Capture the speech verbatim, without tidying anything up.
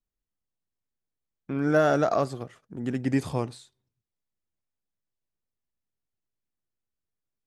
لا لا، اصغر من الجيل الجديد خالص.